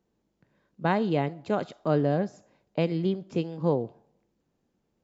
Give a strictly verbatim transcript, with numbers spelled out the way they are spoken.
Bai Yan George Oehlers and Lim Cheng Hoe